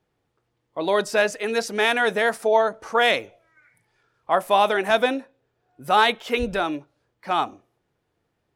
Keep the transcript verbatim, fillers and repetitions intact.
Our Lord says, in this manner, therefore, pray. Our Father in heaven, thy kingdom come.